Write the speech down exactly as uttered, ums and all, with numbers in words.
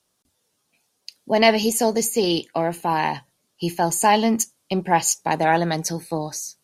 Whenever he saw the sea or a fire, he fell silent, impressed by their elemental force.